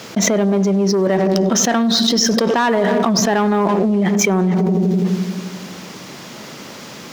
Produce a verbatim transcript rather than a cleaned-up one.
essere a mezze misure. O sarà un successo totale o sarà una umiliazione.